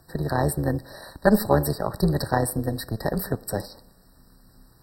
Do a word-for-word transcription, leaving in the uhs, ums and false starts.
für die Reisenden, dann freuen sich auch die Mitreisenden später im Flugzeug.